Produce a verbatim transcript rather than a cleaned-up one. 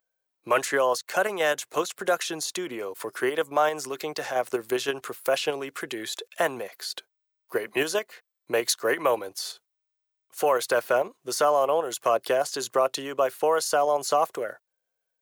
Montreal's cutting-edge post-production studio for creative minds looking to have their vision professionally produced and mixed. Great music makes great moments. Forest F M, the Salon Owners podcast, is brought to you by Forest Salon Software.